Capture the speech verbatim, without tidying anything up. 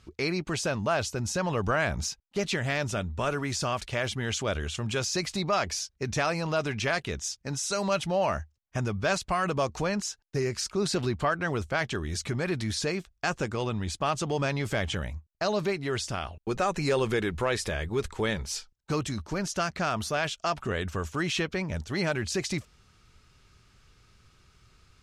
eighty percent less than similar brands. Get your hands on buttery soft cashmere sweaters from just sixty bucks, Italian leather jackets, and so much more. And the best part about Quince, they exclusively partner with factories committed to safe, ethical, and responsible manufacturing. Elevate your style without the elevated price tag with Quince. Go to quince.com slash upgrade for free shipping and three sixty.